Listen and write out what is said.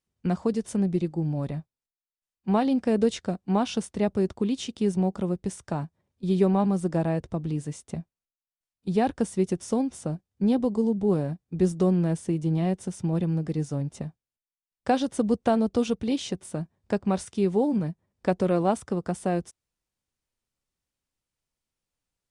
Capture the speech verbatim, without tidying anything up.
находится на берегу моря. Маленькая дочка Маша стряпает куличики из мокрого песка, ее мама загорает поблизости. Ярко светит солнце, небо голубое, бездонное соединяется с морем на горизонте. Кажется, будто оно тоже плещется, как морские волны, которые ласково касаются